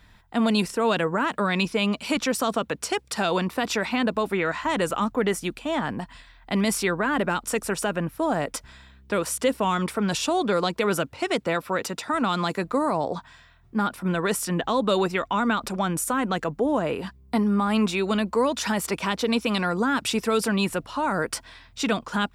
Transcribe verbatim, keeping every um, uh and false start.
And when you throw at a rat or anything, hitch yourself up a tiptoe and fetch your hand up over your head as awkward as you can, and miss your rat about six or seven foot. Throw stiff-armed from the shoulder like there was a pivot there for it to turn on like a girl. Not from the wrist and elbow with your arm out to one side like a boy. And mind you, when a girl tries to catch anything in her lap, she throws her knees apart. She don't clap